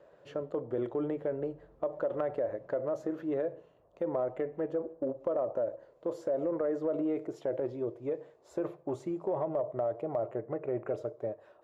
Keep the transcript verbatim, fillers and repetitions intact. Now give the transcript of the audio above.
तो बिल्कुल नहीं करनी। अब करना क्या है, करना सिर्फ ये है कि मार्केट में जब ऊपर आता है तो सेल ऑन राइज वाली एक स्ट्रेटजी होती है, सिर्फ उसी को हम अपना के मार्केट में ट्रेड कर सकते हैं।